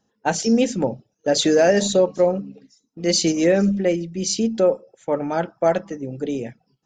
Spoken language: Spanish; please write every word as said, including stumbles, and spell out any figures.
Asimismo, la ciudad de Sopron decidió en plebiscito formar parte de Hungría.